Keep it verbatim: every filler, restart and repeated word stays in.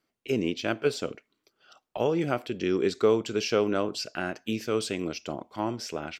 in each episode. All you have to do is go to the show notes at ethosenglish dot com slash